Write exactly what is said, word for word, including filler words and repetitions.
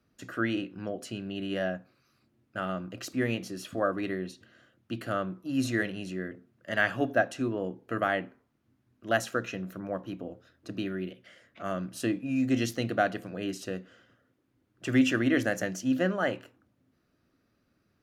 to create multimedia um, experiences for our readers become easier and easier. And I hope that too will provide less friction for more people to be reading. Um, so you could just think about different ways to to reach your readers in that sense. Even like